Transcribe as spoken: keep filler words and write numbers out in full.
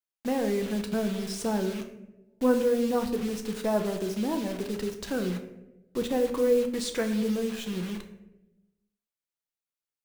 Mary in her turn was silent, wondering not at Mister Fairbrother's manner, but at his tone, which had a grave restrained emotion in it.